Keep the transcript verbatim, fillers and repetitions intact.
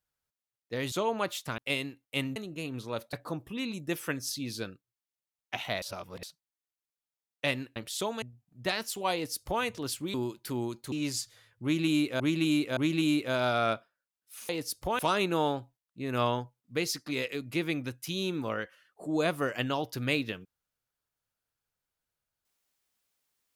There's so much time and and many games left. A completely different season ahead of us, and I'm so many. That's why it's pointless really, to to to these really uh, really uh, really uh it's point final. You know, basically uh, giving the team or whoever an ultimatum.